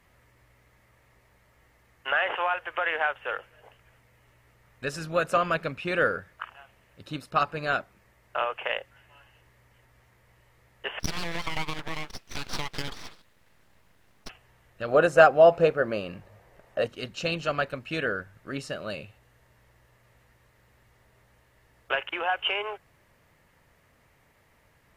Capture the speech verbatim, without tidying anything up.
Nice wallpaper you have, sir. This is what's on my computer. It keeps popping up. Okay. Now what does that wallpaper mean? It, it changed on my computer recently. Like you have changed?